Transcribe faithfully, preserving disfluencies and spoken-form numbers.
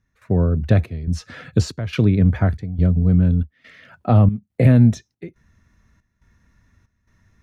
for decades, especially impacting young women. Um, and it,